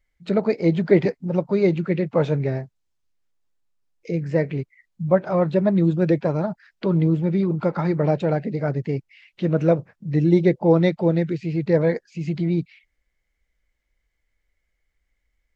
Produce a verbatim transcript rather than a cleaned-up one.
चलो कोई एजुकेटेड, मतलब कोई एजुकेटेड पर्सन गया है, एग्जैक्टली exactly. बट और जब मैं न्यूज में देखता था ना, तो न्यूज में भी उनका काफी बढ़ा चढ़ा के दिखाते थे कि मतलब दिल्ली के कोने कोने पे सीसीटीवी सीसीटीवी